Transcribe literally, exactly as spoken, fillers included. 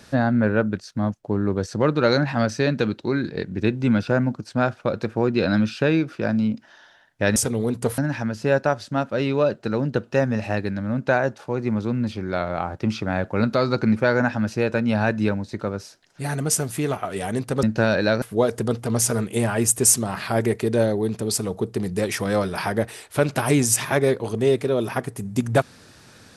يا عم الراب بتسمعه في كله، بس برضو الأغاني الحماسية أنت بتقول بتدي مشاعر ممكن تسمعها في وقت فاضي، أنا مش شايف يعني. يعني مثلا وانت في... الأغاني الحماسية هتعرف تسمعها في أي وقت لو أنت بتعمل حاجة، إنما لو أنت قاعد فاضي ما أظنش اللي هتمشي معاك. ولا أنت قصدك إن في أغاني حماسية تانية هادية موسيقى بس؟ يعني مثلا في لح... يعني انت مثلا أنت الأغاني. في وقت ما انت مثلا ايه عايز تسمع حاجه كده، وانت مثلا لو كنت متضايق شويه ولا حاجه، فانت عايز حاجه اغنيه كده ولا حاجه تديك